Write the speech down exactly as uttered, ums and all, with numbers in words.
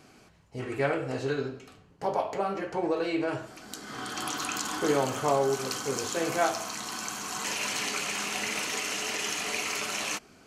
Here we go, there's a little pop-up plunger, pull the lever, put it on cold, let's fill the sink up.